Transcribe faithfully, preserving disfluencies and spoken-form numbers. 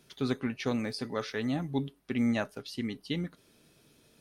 что заключенные соглашения будут применяться всеми теми,